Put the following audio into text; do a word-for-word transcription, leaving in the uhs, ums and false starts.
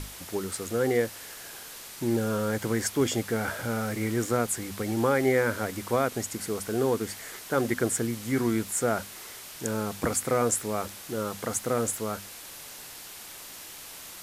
полю сознания, этого источника реализации, понимания, адекватности, всего остального. То есть там, где консолидируется пространство, пространство